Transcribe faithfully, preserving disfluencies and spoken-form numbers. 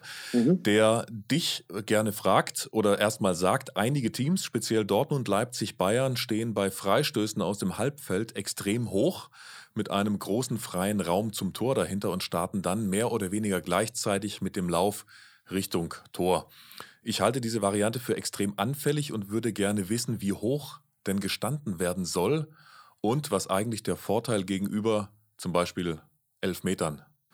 mhm. der dich gerne fragt oder erstmal sagt, einige Teams, speziell Dortmund, Leipzig, Bayern, stehen bei Freistößen aus dem Halbfeld extrem hoch mit einem großen freien Raum zum Tor dahinter und starten dann mehr oder weniger gleichzeitig mit dem Lauf Richtung Tor. Ich halte diese Variante für extrem anfällig und würde gerne wissen, wie hoch denn gestanden werden soll und was eigentlich der Vorteil gegenüber zum Beispiel Elfmetern